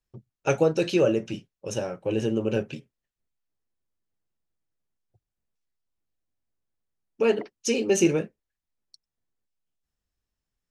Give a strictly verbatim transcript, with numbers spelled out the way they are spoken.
¿A cuánto equivale pi? O sea, ¿cuál es el número de pi? Bueno, sí, me sirve.